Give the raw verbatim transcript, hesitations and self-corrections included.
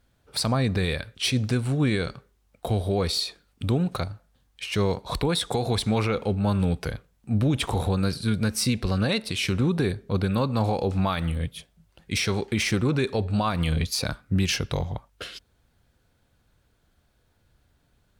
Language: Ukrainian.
Сама ідея. Чи дивує когось думка, що хтось когось може обманути? Будь-кого на, на цій планеті, що люди один одного обманюють. І що, і що люди обманюються, більше того.